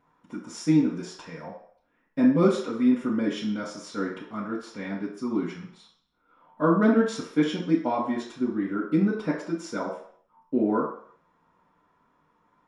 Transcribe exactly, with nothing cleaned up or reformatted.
the scene of this tale, and most of the information necessary to understand its allusions, are rendered sufficiently obvious to the reader in the text itself, or